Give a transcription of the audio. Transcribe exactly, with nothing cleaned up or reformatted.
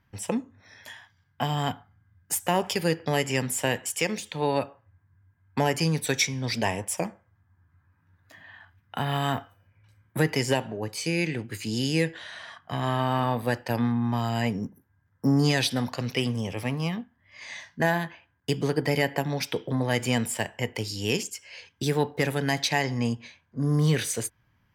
а, сталкивает младенца с тем, что младенец очень нуждается а, в этой заботе, любви, а, в этом а, нежном контейнировании, да, и благодаря тому, что у младенца это есть, его первоначальный мир со